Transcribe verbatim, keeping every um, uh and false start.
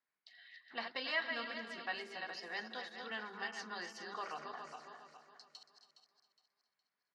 Las peleas no principales en los eventos duran un máximo de cinco rondas.